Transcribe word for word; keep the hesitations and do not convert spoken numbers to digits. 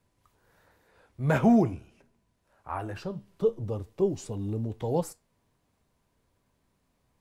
مهول علشان تقدر توصل لمتوسط